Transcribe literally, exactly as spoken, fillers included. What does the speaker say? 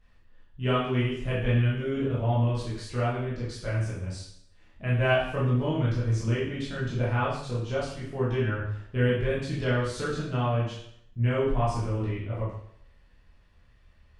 Young Leith had been in a mood of almost extravagant expansiveness, and that from the moment of his late return to the house till just before dinner there had been to Darrow's certain knowledge no possibility of a